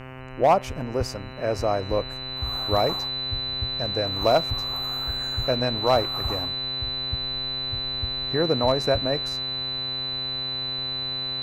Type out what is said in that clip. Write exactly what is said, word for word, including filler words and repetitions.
Watch and listen as I look right, and then left, and then right again. Hear the noise that makes?